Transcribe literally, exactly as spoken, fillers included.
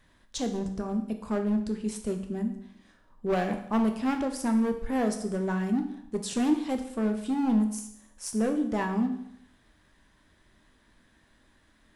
Cheddington, according to his statement, where, on account of some repairs to the line, the train had for a few minutes slowed down